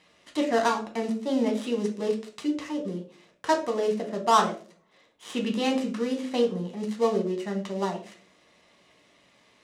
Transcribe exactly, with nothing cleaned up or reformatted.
stood her up, and seeing that she was laced too tightly, cut the lace of her bodice. She began to breathe faintly and slowly returned to life.